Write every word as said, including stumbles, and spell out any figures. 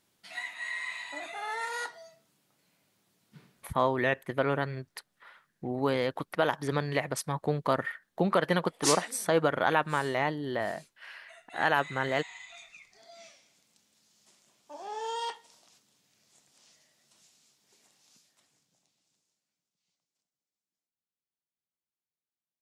اه ولعبت فالورانت. وكنت بلعب زمان لعبة اسمها كونكر. كونكر دي انا كنت بروح السايبر العب مع العيال، العب مع العيال.